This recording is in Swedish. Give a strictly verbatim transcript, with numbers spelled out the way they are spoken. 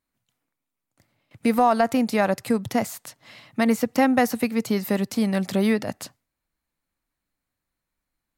Vi valde att inte göra ett kubbtest, men i september så fick vi tid för rutinultraljudet.